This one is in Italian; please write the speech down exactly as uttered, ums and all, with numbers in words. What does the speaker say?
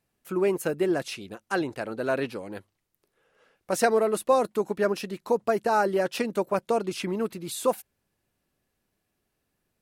l'influenza della Cina all'interno della regione. Passiamo ora allo sport, occupiamoci di Coppa Italia, centoquattordici minuti di sofferenza